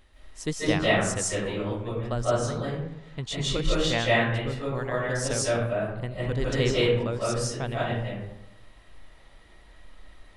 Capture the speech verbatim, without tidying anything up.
"Sit down," said the old woman pleasantly, and she pushed Jan into a corner of the sofa, and put a table close in front of him.